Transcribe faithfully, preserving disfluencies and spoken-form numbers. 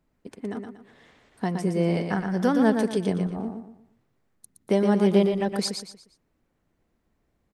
みたいな感じで、あの、どんな時でも電話で連絡し